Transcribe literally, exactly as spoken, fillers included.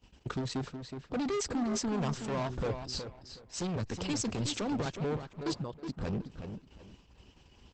conclusive, but it is convincing enough for our purpose, seeing that the case against John Blackmore is not dependent